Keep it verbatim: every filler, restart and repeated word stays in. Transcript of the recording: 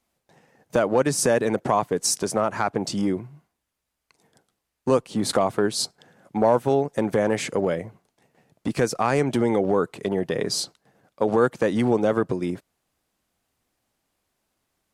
that what is said in the prophets does not happen to you. Look, you scoffers, marvel and vanish away, because I am doing a work in your days, a work that you will never believe.